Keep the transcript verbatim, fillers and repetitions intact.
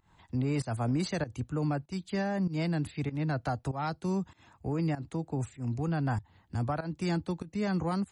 Ny zava-misy ara-diplomatika ny ainan'ny firenena tato ato hoy ny antoko fiombonana. Nambaran'ity antoko ity androany